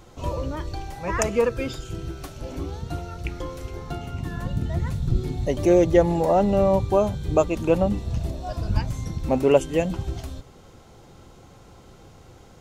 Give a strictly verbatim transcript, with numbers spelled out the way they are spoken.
Oo nga. May tiger fish. Ay kayo dyan mo ano pa? Bakit ganon? Madulas. Madulas dyan.